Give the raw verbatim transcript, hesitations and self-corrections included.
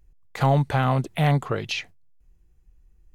Compound anchorage.